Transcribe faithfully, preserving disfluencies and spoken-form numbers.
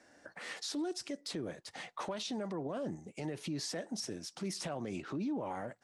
So let's get to it. Question number one, in a few sentences, please tell me who you are